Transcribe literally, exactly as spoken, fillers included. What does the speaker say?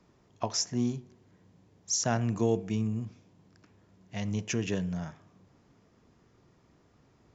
Oxy Sangobin and Neutrogena